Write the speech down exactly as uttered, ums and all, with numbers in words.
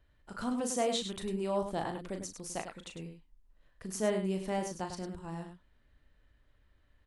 A conversation between the author and a principal secretary concerning the affairs of that empire.